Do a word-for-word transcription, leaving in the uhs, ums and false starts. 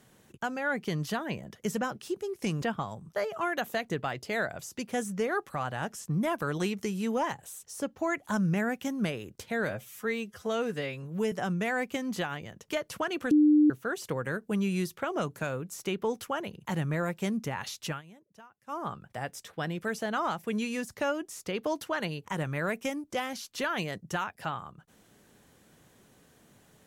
American Giant is about keeping things to home. They aren't affected by tariffs because their products never leave the U S. Support American-made, tariff-free clothing with American Giant. Get twenty percent off your first order when you use promo code staple twenty at american giant dot com. That's twenty percent off when you use code staple twenty at american giant dot com.